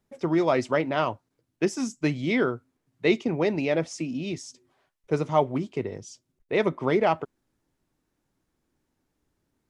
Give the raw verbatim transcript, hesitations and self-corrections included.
have to realize right now, this is the year they can win the N F C East because of how weak it is. They have a great opportunity.